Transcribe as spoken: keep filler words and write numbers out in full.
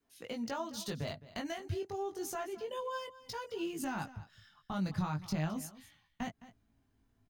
indulged a bit. And then people decided, you know what, time to ease up on the cocktails. Uh,